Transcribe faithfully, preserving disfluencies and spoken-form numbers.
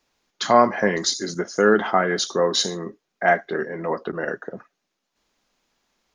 Tom Hanks is the third highest grossing actor in North America.